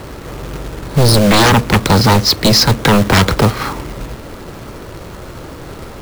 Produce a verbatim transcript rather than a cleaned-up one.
Сбер, показать список контактов.